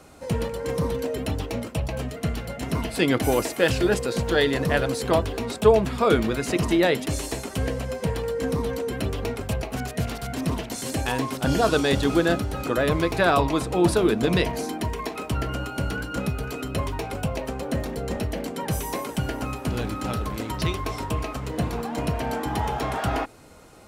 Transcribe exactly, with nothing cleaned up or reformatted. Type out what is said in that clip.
Singapore specialist Australian Adam Scott stormed home with a sixty-eight. And another major winner, Graham McDowell, was also in the mix.